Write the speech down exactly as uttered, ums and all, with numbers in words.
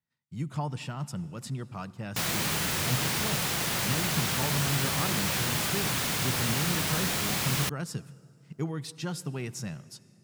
You call the shots on what's in your podcast feed. And guess what? Now you can call them on your auto insurance too. With the Name Your Price tool from Progressive. It works just the way it sounds.